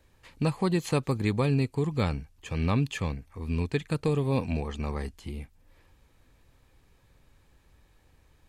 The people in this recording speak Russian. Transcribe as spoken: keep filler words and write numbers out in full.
находится погребальный курган Чоннамчон, внутрь которого можно войти.